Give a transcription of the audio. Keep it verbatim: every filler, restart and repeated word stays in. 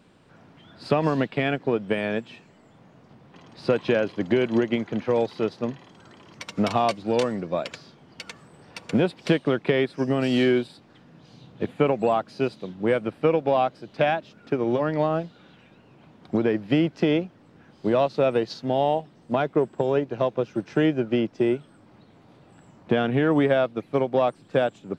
Some are mechanical advantage, such as the good rigging control system and the Hobbs lowering device. In this particular case, we're going to use a fiddle block system. We have the fiddle blocks attached to the lowering line with a V T. We also have a small micro pulley to help us retrieve the V T. Down here we have the fiddle blocks attached to the